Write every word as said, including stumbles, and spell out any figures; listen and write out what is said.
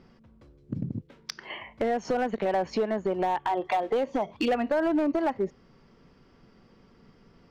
Esas son las declaraciones de la alcaldesa y lamentablemente la gestión